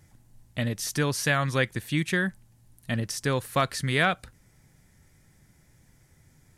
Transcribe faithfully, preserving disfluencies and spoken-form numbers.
and it still sounds like the future, and it still fucks me up.